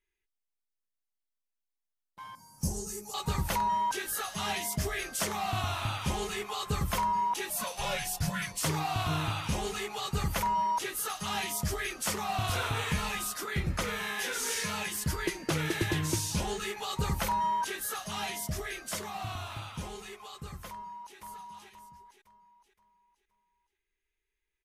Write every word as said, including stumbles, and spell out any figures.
Holy motherfucker, it's a ice cream truck. Holy motherfucker, it's a ice cream truck. Holy motherfucker, it's a ice cream truck. Give me ice cream, bitch. Give me ice cream, bitch. Holy motherfucker, it's a ice cream truck. Holy motherfucker, it's a ice cream.